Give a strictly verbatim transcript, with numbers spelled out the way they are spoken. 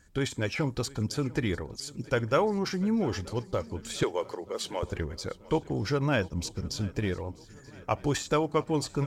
То есть на чем-то сконцентрироваться. Тогда он уже не может вот так вот все вокруг осматривать, а только уже на этом сконцентрирован. А после того, как он сконцентрирован,